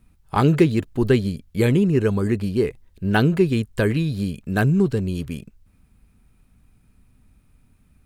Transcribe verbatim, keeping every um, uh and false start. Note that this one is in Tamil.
அங்கையிற் புதைஇ யணிநிற மழுகிய நங்கையைத் தழீஇ நன்னுத னீவி